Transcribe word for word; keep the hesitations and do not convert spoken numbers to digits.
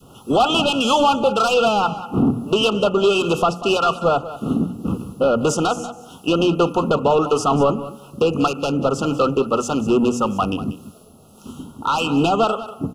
Only when you want to drive a B M W in the first year of uh, uh, business, you need to put a bowl to someone, take my ten percent, twenty percent, give me some money. I never